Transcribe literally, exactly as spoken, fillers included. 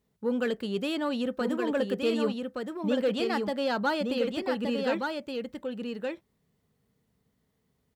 உங்களுக்கு இதய நோய் இருப்பது உங்களுக்கு தெரியும். இருப்பது நீங்கள் ஏன் அத்தகைய அபாயத்தை எடுத்துக்கொள்கிறீர்கள்? அபாயத்தை எடுத்துக்கொள்கிறீர்கள்